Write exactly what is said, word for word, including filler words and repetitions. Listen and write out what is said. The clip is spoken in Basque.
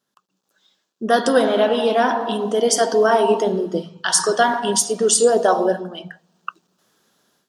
Datuen erabilera interesatua egiten dute, askotan instituzio eta gobernuek.